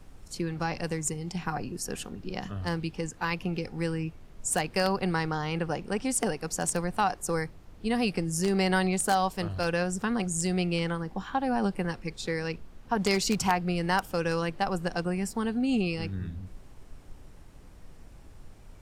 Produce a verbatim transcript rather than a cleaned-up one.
to invite others into how I use social media, uh-huh. um, because I can get really psycho in my mind of like, like you say, like obsess over thoughts, or you know how you can zoom in on yourself in uh-huh. photos. If I'm like zooming in on like, well, how do I look in that picture? Like, how dare she tag me in that photo? Like that was the ugliest one of me. Like, mm-hmm.